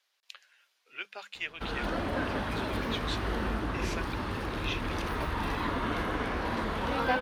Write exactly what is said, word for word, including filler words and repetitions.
Le parquet requiert une rétrospective secondaire et cinq ans d'éligibilité.